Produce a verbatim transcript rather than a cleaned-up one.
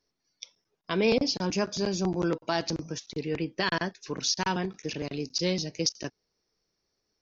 A més, els jocs desenvolupats amb posterioritat forçaven que es realitzés aquesta actualització.